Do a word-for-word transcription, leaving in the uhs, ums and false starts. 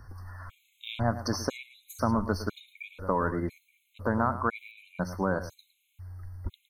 I have discussed some of the authorities, but they're not great on this list.